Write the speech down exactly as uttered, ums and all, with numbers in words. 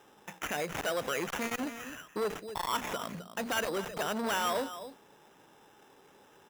Christ celebration was awesome. I thought it was done well.